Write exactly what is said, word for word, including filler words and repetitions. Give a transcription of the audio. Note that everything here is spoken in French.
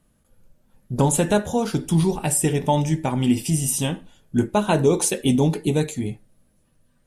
Dans cette approche toujours assez répandue parmi les physiciens, le paradoxe est donc évacué.